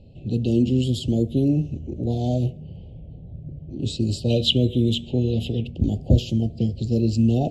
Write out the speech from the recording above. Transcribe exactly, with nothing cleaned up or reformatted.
the dangers of smoking, why you see the slide smoking is cool. I forgot to put my question mark there because that is not